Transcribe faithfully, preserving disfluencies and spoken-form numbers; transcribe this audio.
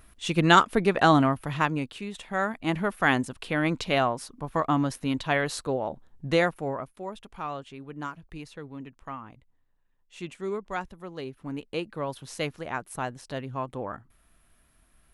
She could not forgive Eleanor for having accused her and her friends of carrying tales before almost the entire school. Therefore, a forced apology would not appease her wounded pride. She drew a breath of relief when the eight girls were safely outside the study hall door.